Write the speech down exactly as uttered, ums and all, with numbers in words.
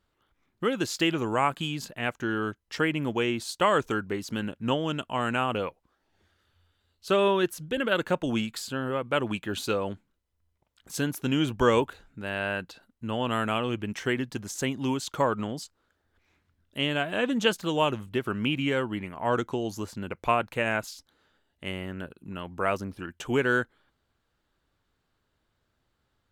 Really the state of the Rockies after trading away star third baseman Nolan Arenado. So it's been about a couple weeks, or about a week or so, since the news broke that Nolan Arenado had been traded to the Saint Louis Cardinals. And I've ingested a lot of different media, reading articles, listening to podcasts, and, you know, browsing through Twitter.